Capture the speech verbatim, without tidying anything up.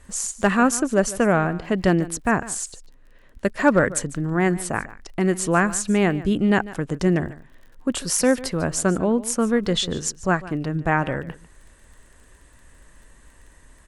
The house of Lesterade had done its best. The cupboards had been ransacked, and its last man beaten up for the dinner, which was served to us on old silver dishes blackened and battered.